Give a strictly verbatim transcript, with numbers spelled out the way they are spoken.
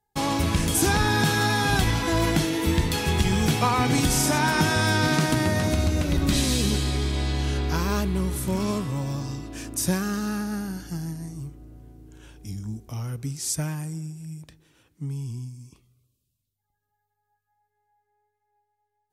You are beside me, I know for all time. You are beside me.